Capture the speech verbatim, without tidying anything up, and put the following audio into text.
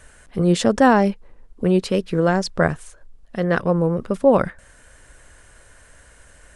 and you shall die when you take your last breath, and not one moment before.